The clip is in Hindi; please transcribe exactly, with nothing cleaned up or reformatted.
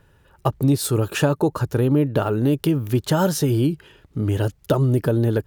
अपनी सुरक्षा को खतरे में डालने के विचार से ही मेरा दम निकलने लगता है।